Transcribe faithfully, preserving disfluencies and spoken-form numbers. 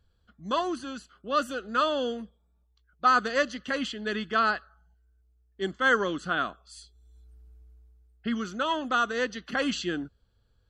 Moses wasn't known by the education that he got in Pharaoh's house. He was known by the education